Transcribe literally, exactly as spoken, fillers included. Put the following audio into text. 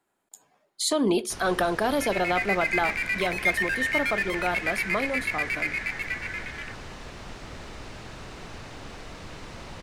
Són nits en què encara és agradable vetlar i en què els motius per a perllongar-les mai no ens falten.